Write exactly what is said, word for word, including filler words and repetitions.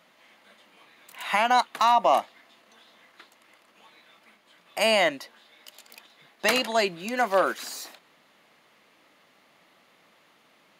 Hannah Abba, and Beyblade Universe.